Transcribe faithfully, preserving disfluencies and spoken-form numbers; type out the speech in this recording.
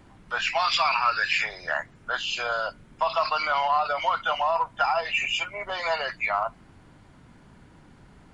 بس ما صار هذا الشيء يعني، بس فقط انه هذا مؤتمر تعايش السلمي بين الاديان.